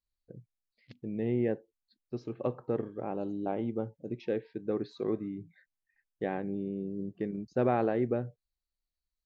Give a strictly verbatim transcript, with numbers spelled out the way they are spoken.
إن هي تصرف أكتر على اللعيبة. أديك شايف في الدوري السعودي يعني يمكن سبع لعيبة